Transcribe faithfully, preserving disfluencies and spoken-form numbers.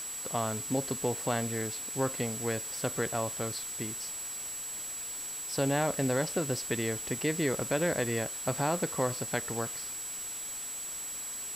on multiple flangers working with separate L F O speeds. So now in the rest of this video to give you a better idea of how the chorus effect works.